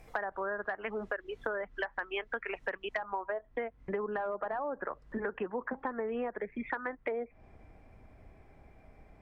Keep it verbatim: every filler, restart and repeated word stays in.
para poder darles un permiso de desplazamiento que les permita moverse de un lado para otro. Lo que busca esta medida precisamente es